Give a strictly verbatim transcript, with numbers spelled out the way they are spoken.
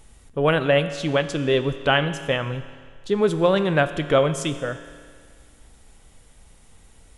But when at length she went to live with Diamond's family, Jim was willing enough to go and see her.